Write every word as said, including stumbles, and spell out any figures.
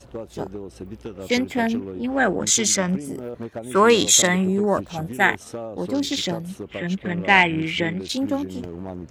宣称因为我是神子，所以神与我同在，我就是神，神存在于人心中之